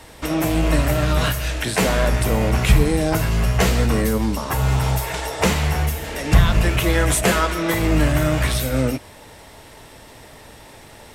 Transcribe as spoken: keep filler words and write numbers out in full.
Now, 'cause I don't care anymore. And nothing can stop me now, 'cause I'm